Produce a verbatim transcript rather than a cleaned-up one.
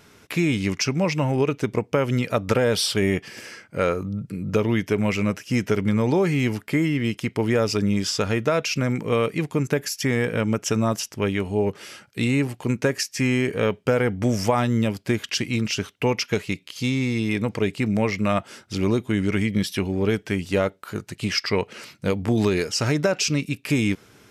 Київ. Чи можна говорити про певні адреси, даруйте, може, на такій термінології в Києві, які пов'язані з Сагайдачним, і в контексті меценатства його, і в контексті перебування в тих чи інших точках, які, ну, про які можна з великою вірогідністю говорити, як такі, що були. Сагайдачний і Київ.